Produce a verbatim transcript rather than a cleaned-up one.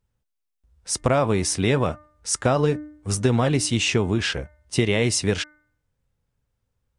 Справа и слева скалы вздымались еще выше, теряясь в вершинах.